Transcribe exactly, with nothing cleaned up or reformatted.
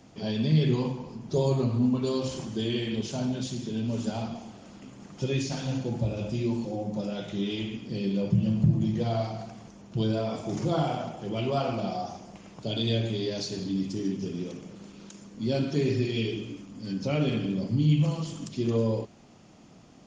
a enero todos los números de los años y tenemos ya tres años comparativos como para que eh, la opinión pública pueda juzgar, evaluar la tarea que hace el Ministerio del Interior. Y antes de entrar en los mismos, quiero